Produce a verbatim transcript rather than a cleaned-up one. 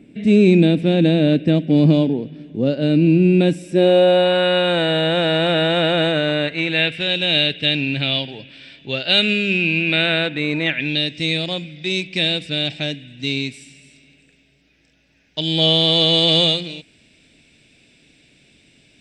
اليتيم فلا تقهر وأما السائل فلا تنهر وأما بنعمة ربك فحدث. الله